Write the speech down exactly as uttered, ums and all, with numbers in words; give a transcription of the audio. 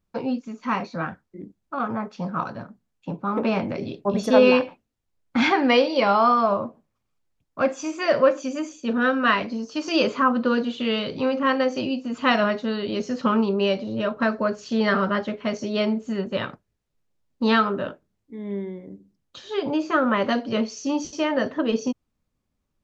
预制菜是吧？嗯，哦，那挺好的，挺方便的。一一我比较懒。些没有，我其实我其实喜欢买，就是其实也差不多，就是因为它那些预制菜的话，就是也是从里面就是要快过期，然后它就开始腌制这样一样的。嗯，就是你想买的比较新鲜的，特别新。